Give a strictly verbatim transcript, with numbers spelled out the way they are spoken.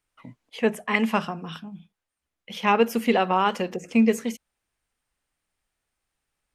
Ich würde es einfacher machen. Ich habe zu viel erwartet. Das klingt jetzt richtig